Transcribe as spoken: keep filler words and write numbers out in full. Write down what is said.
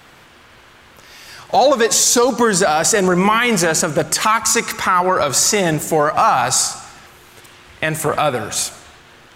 All of it sobers us and reminds us of the toxic power of sin for us and for others.